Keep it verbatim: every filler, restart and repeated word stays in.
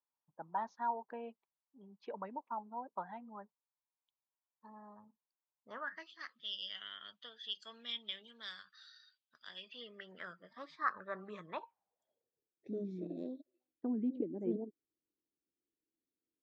Tầm ba sao ô kê, ừm, triệu mấy một phòng thôi, ở hai người. Ờ, nếu mà khách sạn thì, ờ, tôi recommend nếu như mà ấy thì mình ở cái khách sạn gần biển ấy. Thì sẽ Ừm, xong rồi di chuyển ra đấy luôn.